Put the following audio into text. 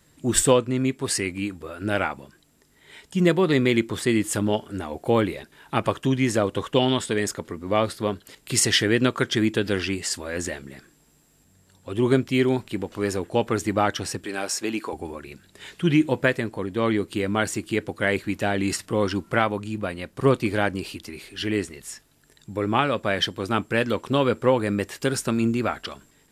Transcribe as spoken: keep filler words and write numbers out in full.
usodnimi posegi v naravo. Ti ne bodo imeli posledic samo na okolje, ampak tudi za avtohtono slovensko prebivalstvo, ki se še vedno krčevito drži svoje zemlje. O drugem tiru, ki bo povezal Koper z Divačo, se pri nas veliko govori. Tudi o petem koridorju, ki je marsikje po krajih v Italiji sprožil pravo gibanje proti gradnji hitrih železnic. Bolj malo pa je še poznan predlog nove proge med Trstom in Divačo.